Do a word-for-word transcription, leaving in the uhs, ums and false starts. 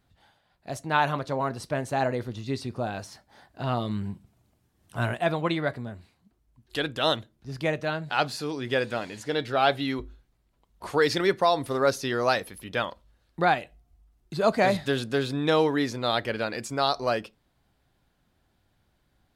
That's not how much I wanted to spend Saturday for jiu-jitsu class. Um, I don't know. Evan, what do you recommend? Get it done. Just get it done? Absolutely get it done. It's going to drive you crazy. It's going to be a problem for the rest of your life if you don't. Right. Okay. There's, there's there's no reason to not get it done. It's not like